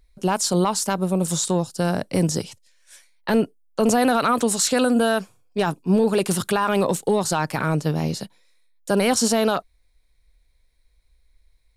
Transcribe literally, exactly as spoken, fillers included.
het laatste last hebben van een verstoord uh, inzicht. En dan zijn er een aantal verschillende ja, mogelijke verklaringen of oorzaken aan te wijzen. Ten eerste zijn er